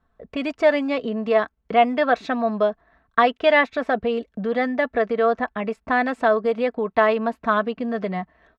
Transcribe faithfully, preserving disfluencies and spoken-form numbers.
തിരിച്ചറിഞ്ഞ ഇന്ത്യ രണ്ട് വർഷം മുമ്പ് ഐക്യരാഷ്ട്രസഭയിൽ ദുരന്ത പ്രതിരോധ അടിസ്ഥാന സൗകര്യ കൂട്ടായ്മ സ്ഥാപിക്കുന്നതിന്